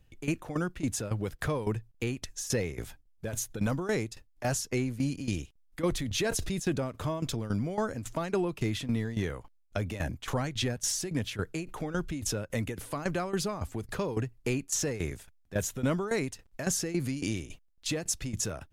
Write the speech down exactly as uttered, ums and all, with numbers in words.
eight corner pizza with code eight save. That's the number eight, S A V E. Go to jets pizza dot com to learn more and find a location near you. Again, try Jet's signature eight corner pizza and get five dollars off with code eight save. That's the number eight, S A V E. Jet's Pizza.